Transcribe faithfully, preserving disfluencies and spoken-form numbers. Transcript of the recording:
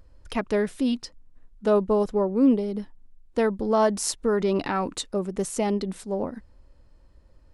kept their feet, though both were wounded, their blood spurting out over the sanded floor.